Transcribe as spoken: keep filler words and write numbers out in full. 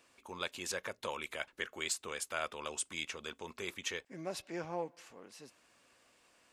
con la Chiesa Cattolica. Per questo è stato l'auspicio del pontefice. We must be hopeful.